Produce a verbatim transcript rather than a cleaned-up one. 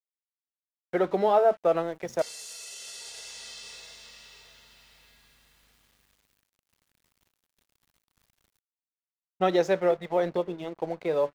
Pero ¿cómo adaptaron a que sea? No, ya sé, pero tipo, en tu opinión, ¿cómo quedó?